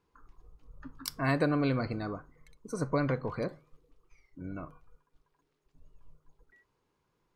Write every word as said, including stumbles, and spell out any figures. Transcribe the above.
Ah, esto no me lo imaginaba. ¿Estos se pueden recoger? No.